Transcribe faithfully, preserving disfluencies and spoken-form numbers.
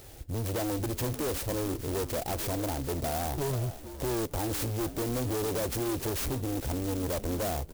민주당원들이 절대 손을 이렇게 악수하면 안 된다. 네. 그 방식이 때문에 여러 가지 저 세균 감염이라든가